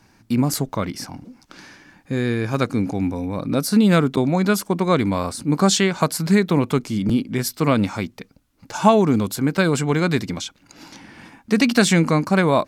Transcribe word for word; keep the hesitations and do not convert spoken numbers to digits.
今そかりさん、えー、はだくんこんばんは。夏になると思い出すことがあります。昔初デートの時にレストランに入ってタオルの冷たいおしぼりが出てきました。出てきた瞬間、彼は